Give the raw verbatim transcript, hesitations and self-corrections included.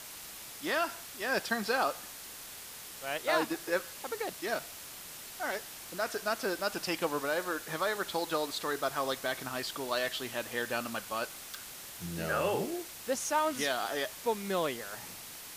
Yeah, yeah, it turns out. Right? Yeah, uh, did, have, I've been good. Yeah. All right. Not to not to not to take over, but I ever have I ever told y'all the story about how like back in high school I actually had hair down to my butt? No. no? This sounds yeah, I, familiar.